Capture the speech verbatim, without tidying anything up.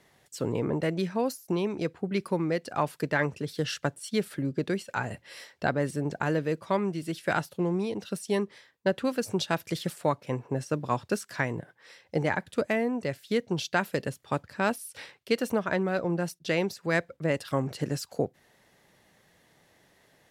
zu nehmen, denn die Hosts nehmen ihr Publikum mit auf gedankliche Spazierflüge durchs All. Dabei sind alle willkommen, die sich für Astronomie interessieren. Naturwissenschaftliche Vorkenntnisse braucht es keine. In der aktuellen, der vierten Staffel des Podcasts geht es noch einmal um das James Webb Weltraumteleskop.